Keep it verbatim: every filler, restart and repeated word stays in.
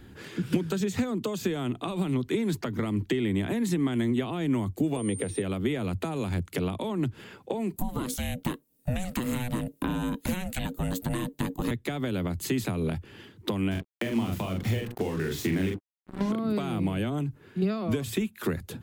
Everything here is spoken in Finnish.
Mutta siis he on tosiaan avannut Instagram-tilin ja ensimmäinen ja ainoa kuva, mikä siellä vielä tällä hetkellä on, on kuva siitä, miltä heidän äh, henkilökunnasta näyttää, kun he kävelevät sisälle tonne M I viisi Headquartersiin, eli Oi. päämajaan. Joo. The Secret.